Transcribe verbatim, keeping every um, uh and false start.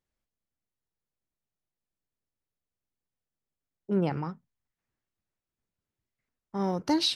一年吗？哦，但是